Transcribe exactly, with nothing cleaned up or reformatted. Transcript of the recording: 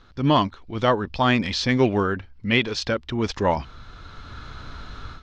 The monk, without replying a single word, made a step to withdraw.